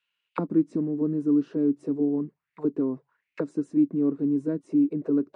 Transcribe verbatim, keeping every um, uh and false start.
А при цьому вони залишаються в ООН, ВТО та Всесвітній організації інтелектуальної